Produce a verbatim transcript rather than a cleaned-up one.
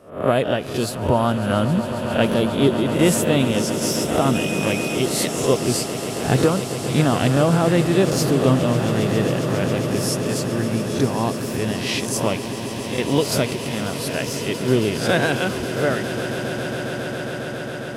right? Like just bar none. Like like it, it, this thing is stunning. Like it's look, it's, I don't, you know, I know how they did it, but still don't know how they did it, right? Like this this really dark finish. It's like it looks like it came out of space. It really is very cool.